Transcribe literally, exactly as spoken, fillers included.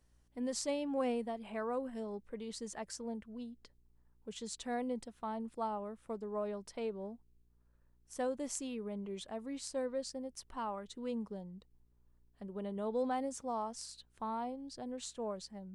in the same way that Harrow Hill produces excellent wheat, which is turned into fine flour for the royal table, so the sea renders every service in its power to England, and when a nobleman is lost, finds and restores him.